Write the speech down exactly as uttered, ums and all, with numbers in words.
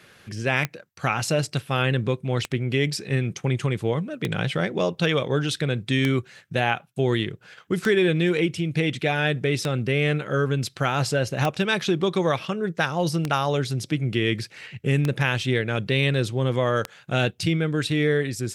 exact process to find and book more speaking gigs in twenty twenty-four? That'd be nice, right? Well, I'll tell you what, we're just going to do that for you. We've created a new eighteen page guide based on Dan Irvin's process that helped him actually book over one hundred thousand dollars in speaking gigs in the past year. Now, Dan is one of our uh, team members here. He's